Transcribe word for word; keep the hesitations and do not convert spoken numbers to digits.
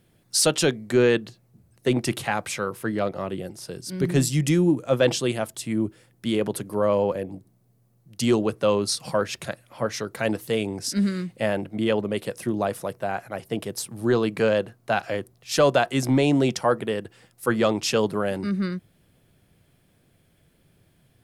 such a good thing to capture for young audiences mm-hmm. because you do eventually have to be able to grow and deal with those harsh, harsher kind of things mm-hmm. and be able to make it through life like that. And I think it's really good that a show that is mainly targeted for young children mm-hmm.